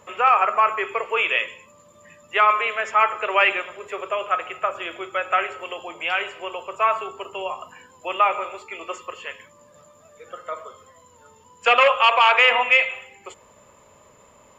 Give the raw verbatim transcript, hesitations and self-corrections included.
हर बार paper वही रहे जी आप भी मैं साठ करवाई गए, पूछो बताओ थाने कितना चाहिए, कोई पैंतालीस बोलो, कोई बयालीस बोलो, पचास ऊपर तो बोला कोई मुश्किल दस परसेंट पेपर टफ हो। चलो आप आ गए होंगे